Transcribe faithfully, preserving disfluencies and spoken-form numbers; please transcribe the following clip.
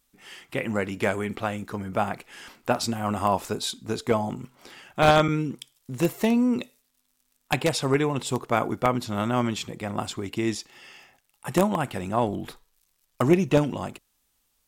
getting ready, going, playing, coming back. That's an hour and a half that's that's gone. Um, the thing I guess I really want to talk about with badminton, I know I mentioned it again last week, is I don't like getting old. I really don't like.